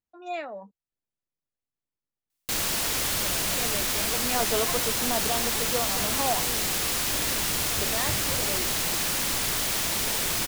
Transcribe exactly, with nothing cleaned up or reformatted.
Miedo. Que le tengo miedo solo porque es más grande que yo, no me jodas. ¿Verdad?